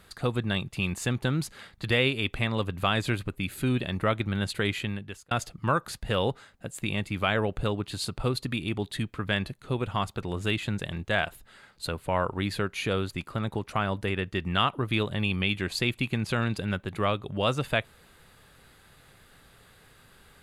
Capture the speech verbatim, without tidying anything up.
COVID nineteen symptoms. Today, a panel of advisors with the Food and Drug Administration discussed Merck's pill. That's the antiviral pill, which is supposed to be able to prevent COVID hospitalizations and death. So far, research shows the clinical trial data did not reveal any major safety concerns and that the drug was effective.